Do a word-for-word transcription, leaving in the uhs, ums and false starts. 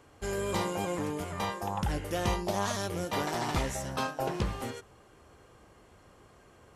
Ada na mabasa.